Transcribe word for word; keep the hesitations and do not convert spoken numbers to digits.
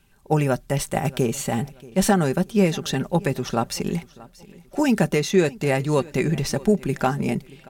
olivat tästä äkeissään ja sanoivat Jeesuksen opetuslapsille: kuinka te syötte ja juotte yhdessä publikaanien